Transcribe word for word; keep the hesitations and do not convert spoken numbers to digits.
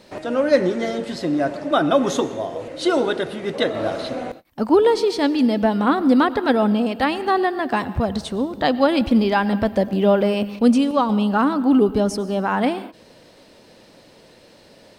ကျွန်တော်ရဲ့ငြိမ်းချမ်းရေးဖြစ်စဉ်တွေကတခုမှနောက်မဆုတ်သွားအောင်ရှေ့ကိုပဲတဖြည်းဖြည်းတက်နေတာရှိအခုလက်ရှိရှမ်းပြည်နယ်ဘက်မှာမြန်မာတပ်မတော်နဲ့တိုင်းရင်းသားလက်နက်ကိုင်အဖွဲ့တချို့တိုက်ပွဲတွေဖြစ်နေတာနဲ့ပတ်သက်ပြီးတော့လဲဝန်ကြီးဦးအောင်မင်းကအခုလိုပြောဆိုခဲ့ပါတယ်